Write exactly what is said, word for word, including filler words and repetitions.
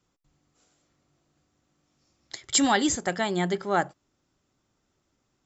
почему алиса такая неадекватная